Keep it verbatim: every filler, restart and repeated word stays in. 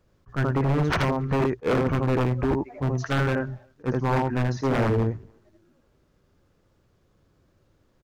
continues from the uh, from there into Queensland and is Mount Lance Highway.